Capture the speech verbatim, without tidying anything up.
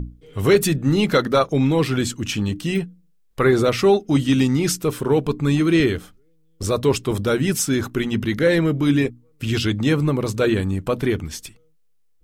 В эти дни, когда умножились ученики, произошел у эллинистов ропот на евреев за то, что вдовицы их пренебрегаемы были в ежедневном раздаянии потребностей.